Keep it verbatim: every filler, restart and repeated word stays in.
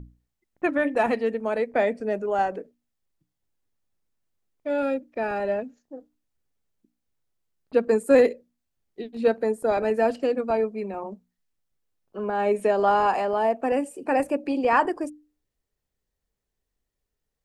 É verdade, ele mora aí perto, né, do lado. Ai, cara. Já pensei, já pensou, ah, mas eu acho que ele não vai ouvir, não. Mas ela, ela é, parece, parece que é pilhada com